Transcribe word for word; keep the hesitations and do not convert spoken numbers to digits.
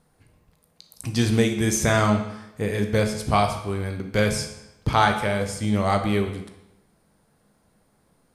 just make this sound as best as possible and the best podcast, you know, I'll be able to